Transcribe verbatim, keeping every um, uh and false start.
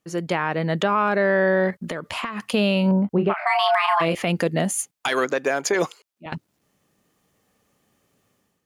There's a dad and a daughter. They're packing. We get her name right away, thank goodness. I wrote that down too. Yeah.